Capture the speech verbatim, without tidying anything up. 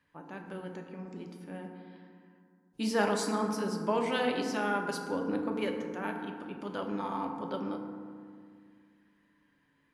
A tak były takie modlitwy i za rosnące zboże, i za bezpłodne kobiety, tak? I, i podobno, podobno